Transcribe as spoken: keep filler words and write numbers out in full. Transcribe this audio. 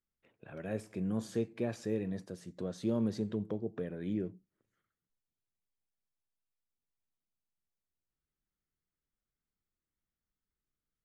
La verdad es que no sé qué hacer en esta situación, me siento un poco perdido.